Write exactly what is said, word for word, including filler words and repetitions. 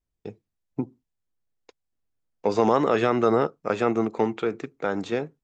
E, O zaman ajandana, ajandanı kontrol edip bence